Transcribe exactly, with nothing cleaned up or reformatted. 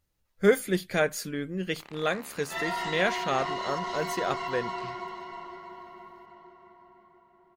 Höflichkeitslügen richten langfristig mehr Schaden an, als sie abwenden.